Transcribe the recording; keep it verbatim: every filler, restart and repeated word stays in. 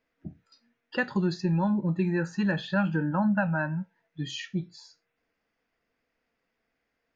Quatre de ses membres ont exercé la charge de landamman de Schwytz.